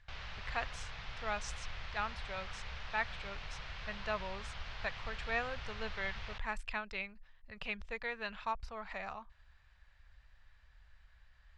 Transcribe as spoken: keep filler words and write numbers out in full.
The cuts, thrusts, downstrokes, backstrokes, and doubles that Corchuelo delivered were past counting, and came thicker than hops or hail.